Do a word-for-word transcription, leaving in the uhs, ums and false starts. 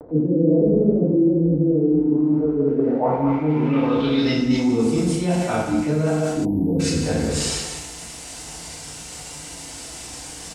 Laboratorio de Neurociencia Aplicada Universitarias.